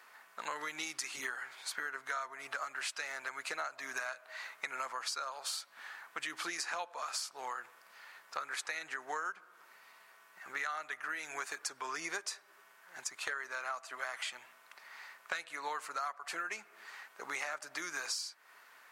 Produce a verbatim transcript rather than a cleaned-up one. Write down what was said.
And Lord, we need to hear. Spirit of God, we need to understand, and we cannot do that in and of ourselves. Would you please help us, Lord, to understand your word, and beyond agreeing with it, to believe it, and to carry that out through action. Thank you, Lord, for the opportunity that we have to do this.